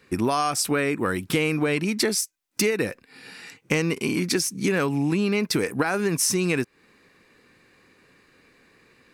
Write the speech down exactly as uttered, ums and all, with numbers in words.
he lost weight, where he gained weight. He just did it. And you just, you know, lean into it rather than seeing it as